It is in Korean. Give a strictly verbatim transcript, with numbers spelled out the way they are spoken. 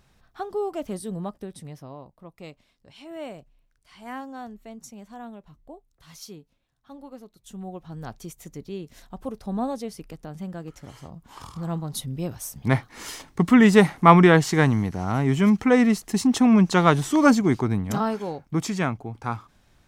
한국의 대중음악들 중에서 그렇게 해외 다양한 팬층의 사랑을 받고 다시 한국에서 또 주목을 받는 아티스트들이 앞으로 더 많아질 수 있겠다는 생각이 들어서 오늘 한번 준비해봤습니다. 네, 부플리 이제 마무리할 시간입니다. 요즘 플레이리스트 신청 문자가 아주 쏟아지고 있거든요. 아이고. 놓치지 않고 다